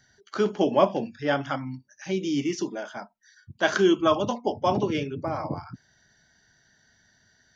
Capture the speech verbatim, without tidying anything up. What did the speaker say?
คือผมว่าผมพยายามทำให้ดีที่สุดแล้วครับ แต่คือเราก็ต้องปกป้องตัวเองหรือเปล่าอ่ะ